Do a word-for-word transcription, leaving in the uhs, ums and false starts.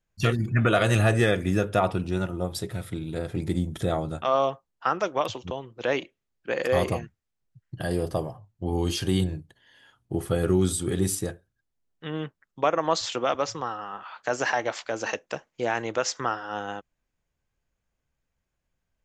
شكلك بتحب الاغاني الهاديه الجديده بتاعته، الجنرال اللي هو مسكها في ال- في الجديد بتاعه ده. اه، عندك بقى سلطان رايق، رايق اه رايق طبعا. يعني. ايوه طبعا، وشيرين وفيروز واليسيا. امم بره مصر بقى بسمع كذا حاجة في كذا حتة، يعني بسمع